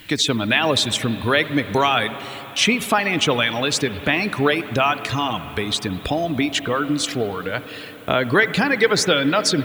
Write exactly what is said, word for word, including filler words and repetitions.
Get some analysis from Greg McBride, Chief Financial Analyst at Bankrate dot com, based in Palm Beach Gardens, Florida. Uh, Greg, kind of give us the nuts and